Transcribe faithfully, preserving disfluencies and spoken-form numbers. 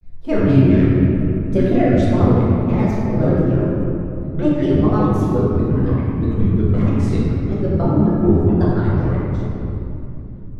Carrying the carriage following as Volodyo may be a long sloping line between the back seat and the bottom of the high carriage.